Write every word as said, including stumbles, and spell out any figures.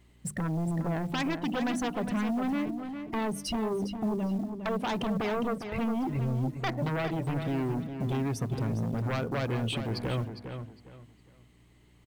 Just go in there. If I have to give myself a time limit as to, you know, if I can bear this pain. Well, why do you think you gave yourself a time limit? Like, why, why didn't you just go?